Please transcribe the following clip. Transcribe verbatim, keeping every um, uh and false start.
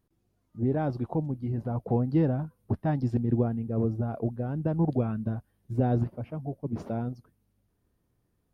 Birazwi ko mu gihe zakongera gutangiza imirwano ingabo za Uganda n'u Rwanda zazifasha nk'uko bisanzwe